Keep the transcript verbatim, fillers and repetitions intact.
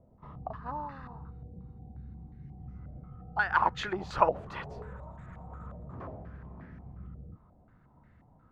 I actually solved it.